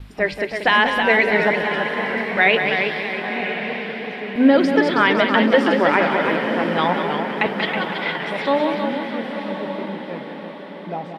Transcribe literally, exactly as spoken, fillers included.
There's success, there, there's a, right? Most of the time, and, and this is where I, I, I, I, I, I, I, I, I, I, I, I, I, I, I, I,